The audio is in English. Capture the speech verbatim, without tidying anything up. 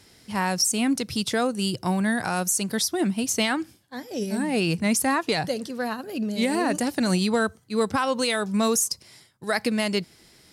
We have Sam DiPietro, the owner of Sink or Swim. Hey, Sam. Hi. Hi. Nice to have you. Thank you for having me. Yeah, definitely. You were you were probably our most recommended